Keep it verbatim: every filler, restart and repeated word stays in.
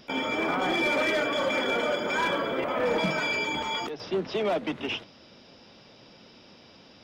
Jetzt sind Sie mal bitte.